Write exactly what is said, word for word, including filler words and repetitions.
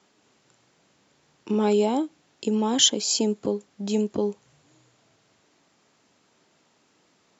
моя и маша симпл димпл